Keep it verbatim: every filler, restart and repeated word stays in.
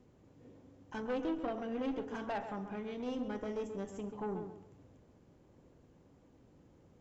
I'm waiting for Marley to come back from Pioneer Methodist Nursing Home.